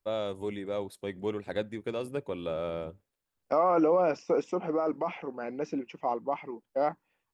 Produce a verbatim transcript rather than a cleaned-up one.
بقى فولي بقى وسبايك بول والحاجات دي وكده قصدك ولا؟ اه اللي هو الص- الصبح بقى البحر مع الناس اللي بتشوفها على البحر وبتاع.